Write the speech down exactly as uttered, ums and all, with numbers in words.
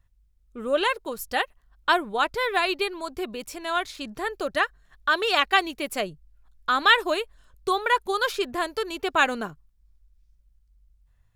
Roller coaster আর water রাইডের মধ্যে বেছে নেওয়ার সিদ্ধান্তটা আমি একা নিতে চাই, আমার হয়ে তোমরা কোনও সিদ্ধান্ত নিতে পারো না।